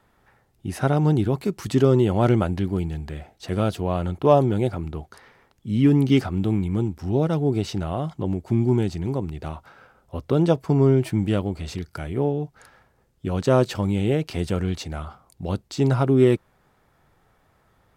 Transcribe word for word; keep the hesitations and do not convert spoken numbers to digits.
이 사람은 이렇게 부지런히 영화를 만들고 있는데 제가 좋아하는 또 한 명의 감독, 이윤기 감독님은 무엇 하고 계시나 너무 궁금해지는 겁니다. 어떤 작품을 준비하고 계실까요? 여자 정예의 계절을 지나, 멋진 하루의